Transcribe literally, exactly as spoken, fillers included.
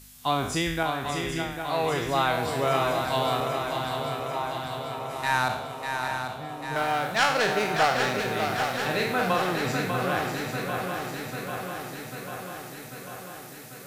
On the Team nineteen, always live as well on app. Uh, now that I think about it, I think my mother was in